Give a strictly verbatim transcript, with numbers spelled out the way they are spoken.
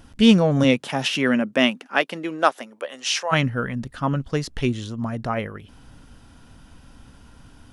Being only a cashier in a bank, I can do nothing but enshrine her in the commonplace pages of my diary.